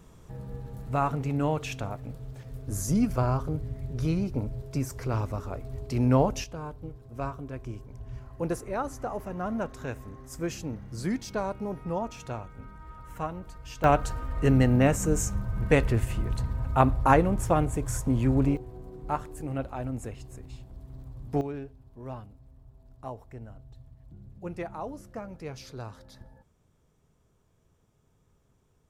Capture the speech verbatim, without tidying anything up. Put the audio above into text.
waren die Nordstaaten. Sie waren gegen die Sklaverei. Die Nordstaaten waren dagegen. Und das erste Aufeinandertreffen zwischen Südstaaten und Nordstaaten fand statt im Manassas Battlefield am einundzwanzigsten Juli achtzehnhunderteinundsechzig. Bull Run, auch genannt. Und der Ausgang der Schlacht